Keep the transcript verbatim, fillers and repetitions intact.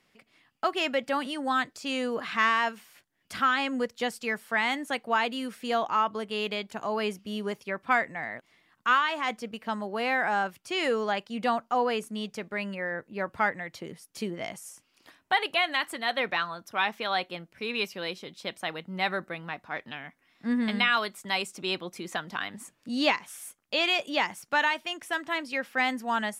Okay, but don't you want to have time with just your friends? Like, why do you feel obligated to always be with your partner? I had to become aware of, too, like, you don't always need to bring your, your partner to to this. But again, that's another balance where I feel like in previous relationships, I would never bring my partner. Mm-hmm. And now it's nice to be able to sometimes. Yes. It is, yes. But I think sometimes your friends want to